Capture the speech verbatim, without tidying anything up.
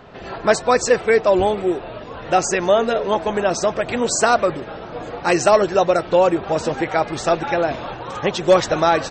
Mas pode ser feito ao longo da semana uma combinação para que no sábado as aulas de laboratório possam ficar para o sábado, que ela, a gente gosta mais.